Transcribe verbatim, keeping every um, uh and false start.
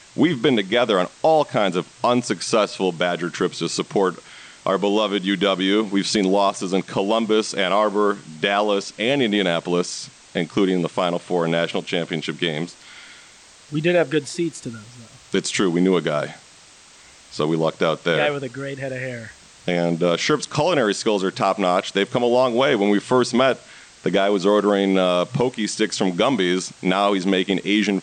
We've been together on all kinds of unsuccessful Badger trips to support our beloved U W. We've seen losses in Columbus, Ann Arbor, Dallas, and Indianapolis, including the Final Four and national championship games. We did have good seats to those, though. It's true. We knew a guy. So we lucked out there. A guy with a great head of hair. And uh, Sherp's culinary skills are top-notch. They've come a long way. When we first met, the guy was ordering uh, pokey sticks from Gumby's. Now he's making Asian